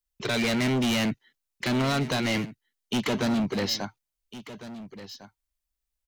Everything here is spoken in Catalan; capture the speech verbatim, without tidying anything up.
mentre li anem dient que no l'entenem i que tenim pressa. I que tenim pressa.